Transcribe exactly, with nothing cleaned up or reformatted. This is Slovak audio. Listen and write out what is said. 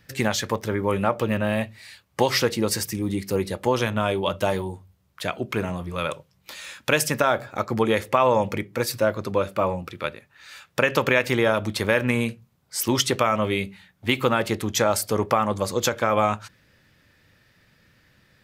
Všetky naše potreby boli naplnené, pošle ti do cesty ľudí, ktorí ťa požehnajú a dajú ťa úplne na nový level. Presne tak, ako boli aj v Pavlovom, presne tak, ako to bolo aj v Pavlovom prípade. Preto, priatelia, buďte verní, slúžte Pánovi, vykonajte tú časť, ktorú Pán od vás očakáva.